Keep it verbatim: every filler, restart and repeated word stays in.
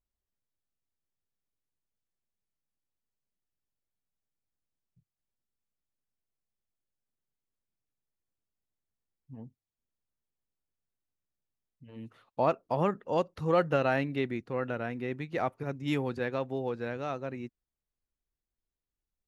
हम्म। हम्म। और और और थोड़ा डराएंगे भी, थोड़ा डराएंगे भी कि आपके साथ ये हो जाएगा वो हो जाएगा अगर ये।